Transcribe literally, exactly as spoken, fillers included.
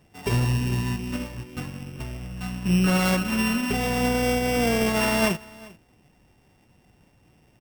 Nam